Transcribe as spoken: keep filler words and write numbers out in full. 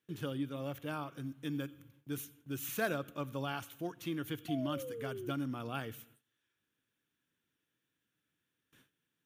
I can tell you that I left out in, in that this the setup of the last fourteen or fifteen months that God's done in my life.